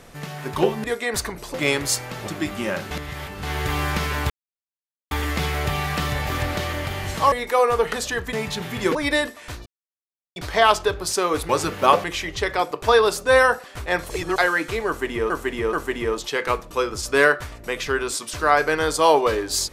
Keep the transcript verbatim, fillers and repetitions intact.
The Golden Video Games Complete games to begin. There you go, another History of Ancient Video completed. The past episodes was about, make sure you check out the playlist there, and for either Irate Gamer video or video or videos, check out the playlist there. Make sure to subscribe, and as always,